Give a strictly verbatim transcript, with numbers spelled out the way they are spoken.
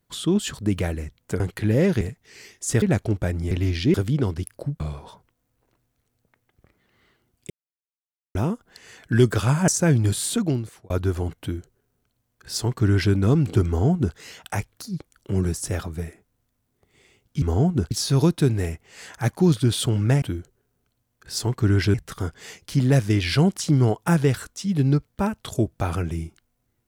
morceaux sur des galettes. Un clair et serré l'accompagnait léger, servi dans des coupes d'or. Et là, le Graal passa une seconde fois devant eux, sans que le jeune homme demande à qui on le servait. Il demande, il se retenait à cause de son maître, sans que le jeune être qui l'avait gentiment averti de ne pas trop parler.